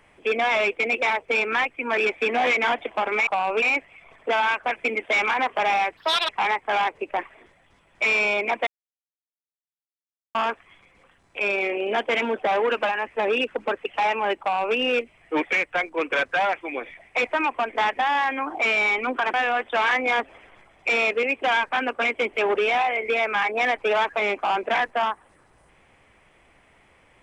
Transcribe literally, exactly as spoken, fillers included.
diecinueve y tiene que hacer máximo diecinueve noches por mes o mes, trabaja el fin de semana para la canasta básica. Eh, no tenemos eh, no tenemos seguro para nuestros hijos porque caemos de COVID. ¿Ustedes están contratadas? ¿Cómo es? Estamos contratadas, eh, nunca nos pagan ocho años, eh, vivís trabajando con esta inseguridad, el día de mañana te bajan el contrato.